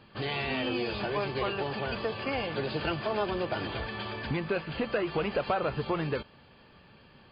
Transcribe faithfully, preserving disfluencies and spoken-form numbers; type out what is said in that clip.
Nervios, a ver si quiere con qué. Pero se transforma cuando canta. Mientras Zeta y Juanita Parra se ponen de